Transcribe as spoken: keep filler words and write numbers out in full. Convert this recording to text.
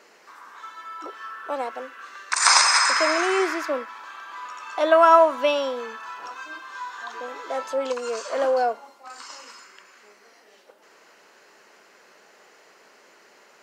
What happened? Okay, I'm gonna use this one. L O L vein. Okay, that's really weird. L O L.